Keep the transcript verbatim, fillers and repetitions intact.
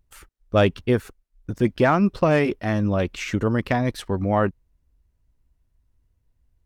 like if the gunplay and like shooter mechanics were more